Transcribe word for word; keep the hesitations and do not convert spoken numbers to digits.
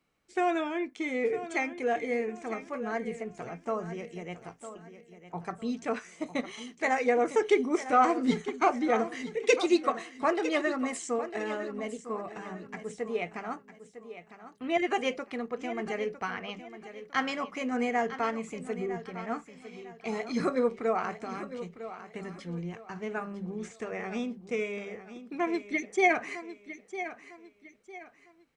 Sono anche c'è anche la ehm, insomma formaggi senza lattosio. Io io ho detto: "Ho capito, però io non so che gusto abbi abbiano". Perché ti dico, quando mi aveva messo, ehm, il medico a a questa dieta, no, mi aveva detto che non potevo mangiare il pane, a meno che non era il pane senza glutine, no, ehm, io avevo provato anche, però Giulia aveva un gusto veramente non mi piaceva, non mi piaceva, non mi piaceva.